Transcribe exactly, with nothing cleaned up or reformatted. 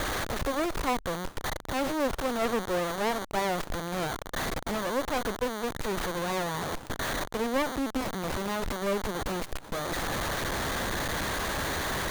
If the race happened, Tiger was thrown overboard a lot of barrels from Europe, and it would look like a big victory for the Allies. But he won't be beaten if he knows the road to the east close.